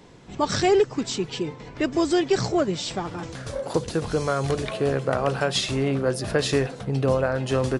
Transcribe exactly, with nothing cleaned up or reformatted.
ما خیلی کوچیکیم، به بزرگ خودش فقط. خب طبق معمولی که به حال هر شیعه‌ای وظیفشه این دعا رو انجام بده.